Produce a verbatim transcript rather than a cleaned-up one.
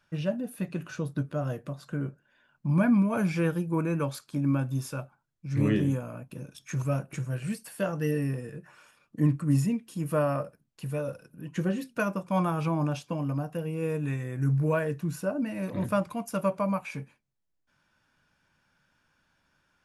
J'ai jamais fait quelque chose de pareil parce que même moi, j'ai rigolé lorsqu'il m'a dit ça. Je lui ai dit, Oui, euh, que tu vas, tu vas juste faire des, une cuisine qui va, qui va, tu vas juste perdre ton argent en achetant le matériel et le bois et tout ça, mais en oui. fin de compte, ça va pas marcher.